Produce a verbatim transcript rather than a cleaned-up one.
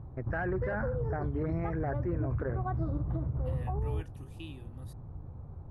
Metallica también es latino, creo. Eh, Robert Trujillo, no sé.